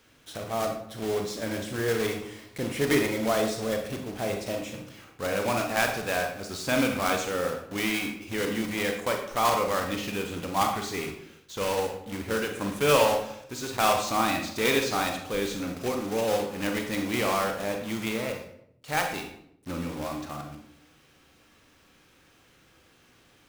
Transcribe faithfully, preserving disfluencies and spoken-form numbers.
so hard towards, and it's really contributing in ways where people pay attention. Right. I want to add to that, as the SEM advisor, we here at U V A are quite proud of our initiatives in democracy. So you heard it from Phil. This is how science, data science, plays an important role in everything we are at U V A. Kathy, known you a long time.